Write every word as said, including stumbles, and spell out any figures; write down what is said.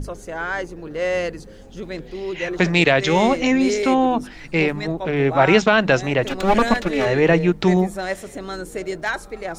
sociales, de mujeres, juventud, L G B T, pues mira, yo he visto eh, eh, varias bandas. Mira, yo tuve la oportunidad de ver a YouTube. Essa semana seria das filiações.